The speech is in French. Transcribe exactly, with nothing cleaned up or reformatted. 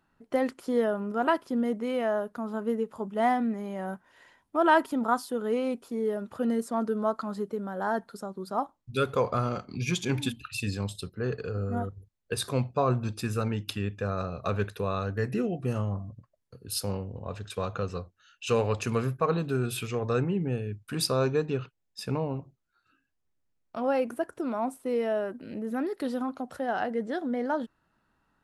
Telle qui, euh, voilà, qui m'aidait euh, quand j'avais des problèmes et euh, voilà, qui me rassurait, qui euh, prenait soin de moi quand j'étais malade, tout ça, tout ça. D'accord. Euh, juste une petite précision, s'il te plaît. Ouais. Euh, est-ce qu'on parle de tes amis qui étaient à- avec toi à Agadir ou bien ils sont avec toi à Casa? Genre, tu m'avais parlé de ce genre d'amis, mais plus à Agadir. Sinon, hein. Ouais, exactement. C'est euh, des amis que j'ai rencontrés à Agadir, mais là,